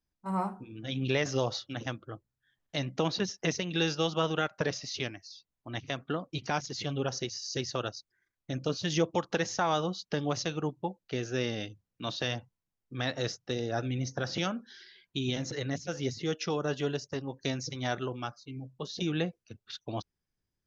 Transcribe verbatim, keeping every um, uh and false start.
Ajá. Mm, Inglés dos, un ejemplo. Entonces, ese inglés dos va a durar tres sesiones, un ejemplo, y cada sesión dura seis, seis horas. Entonces, yo por tres sábados tengo ese grupo que es de, no sé, me- este, administración, y en, en esas dieciocho horas yo les tengo que enseñar lo máximo posible, que pues como